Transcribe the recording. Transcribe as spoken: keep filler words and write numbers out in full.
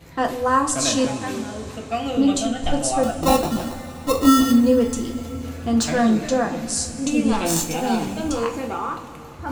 At last she puts her boldness for ingenuity and turn turns to the extreme attack.